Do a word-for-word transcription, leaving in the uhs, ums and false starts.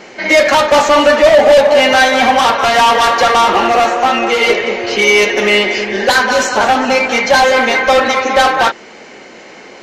देखा पसंद जो हो के नहीं हवा तयावा चला हमरा संगे खेत में लागे शर्म लेके जाए में तो लिख दा